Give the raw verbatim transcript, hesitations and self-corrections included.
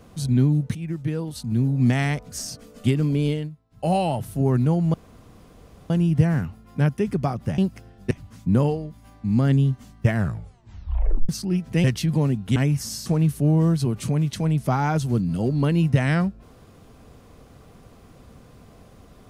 new Peterbilts, new Macs, get them in, all for no money down. Now think about that. Think that no money down. Honestly, think that you're going to get nice twenty-fours or twenty twenty-fives with no money down?